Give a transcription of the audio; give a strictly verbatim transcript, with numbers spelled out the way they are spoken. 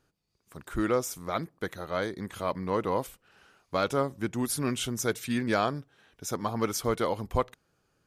von Köhlers Wandbäckerei in Graben-Neudorf. Walter, wir duzen uns schon seit vielen Jahren, deshalb machen wir das heute auch im Podcast.